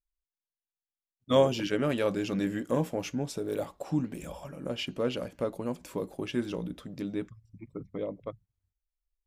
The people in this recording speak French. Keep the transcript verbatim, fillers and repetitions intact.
Non, j'ai jamais regardé, j'en ai vu un, franchement, ça avait l'air cool, mais oh là là, je sais pas, j'arrive pas à accrocher. En fait, faut accrocher ce genre de truc dès le départ, sinon ça se regarde pas.